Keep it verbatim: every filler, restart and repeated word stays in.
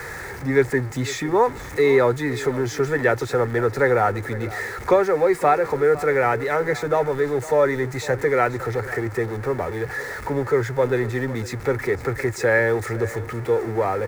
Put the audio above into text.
divertentissimo. E oggi sono, sono svegliato, c'era meno tre gradi, quindi cosa vuoi fare con meno tre gradi? Anche se dopo vengono fuori ventisette gradi, cosa che ritengo improbabile, comunque non si può andare in giro in bici. Perché? Perché c'è un freddo fottuto uguale.